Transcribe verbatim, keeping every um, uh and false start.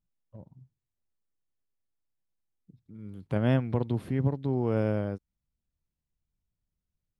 آه. تمام، برضو في برضو آه،